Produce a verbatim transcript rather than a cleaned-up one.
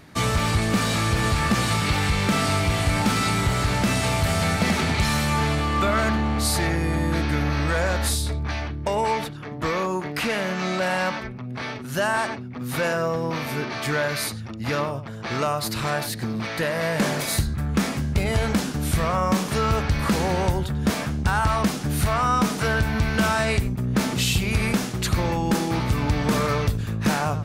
Burnt cigarettes, old broken lamp, that velvet dress, your lost high school dance. In from the cold, out from the night, she told the world how